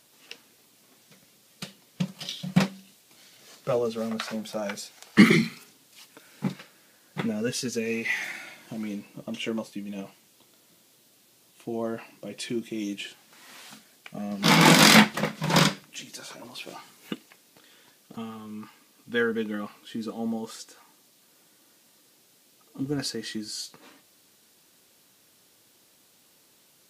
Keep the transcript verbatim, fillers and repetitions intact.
Bella's around the same size. Now this is a, I mean, I'm sure most of you know, four by two cage. Um, Jesus, I almost fell. Um, very big girl. She's almost, I'm gonna say she's